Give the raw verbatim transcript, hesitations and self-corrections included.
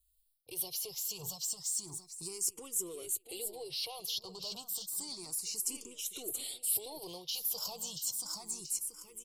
Изо всех сил, изо всех сил. Я использовала любой шанс, чтобы добиться цели, осуществить мечту, снова научиться ходить, ходить.